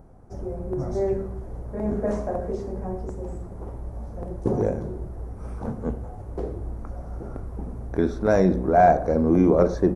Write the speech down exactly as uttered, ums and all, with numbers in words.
He was very, very impressed by Krishna consciousness. Yeah. Krishna is black and we worship